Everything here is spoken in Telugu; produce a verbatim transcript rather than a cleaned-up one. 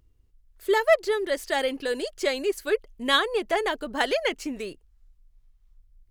ఫ్లవర్ డ్రమ్ రెస్టారెంట్లోని చైనీస్ ఫుడ్ నాణ్యత నాకు భలే నచ్చింది.